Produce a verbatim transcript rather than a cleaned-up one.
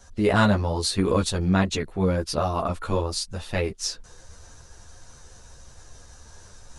The animals who utter magic words are, of course, the Fates.